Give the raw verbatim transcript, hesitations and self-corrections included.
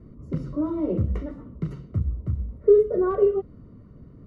Subscribe. No. Who's the naughty one?